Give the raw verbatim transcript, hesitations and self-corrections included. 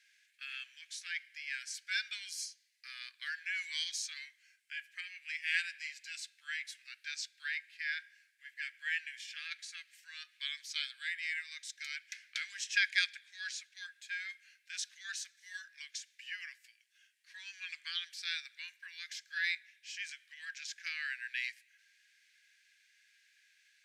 Um, looks like the uh, spindles uh, are new also. They've probably added these disc brakes with a disc brake kit. We've got brand new shocks up front. Bottom side of the radiator looks good. I always check out the core support too. This core support looks beautiful. Chrome on the bottom side of the bumper looks great. She's a gorgeous car underneath.